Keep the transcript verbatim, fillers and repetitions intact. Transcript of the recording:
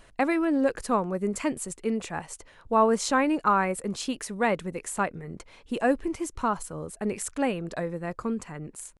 Everyone looked on with intensest interest, while with shining eyes and cheeks red with excitement, he opened his parcels and exclaimed over their contents.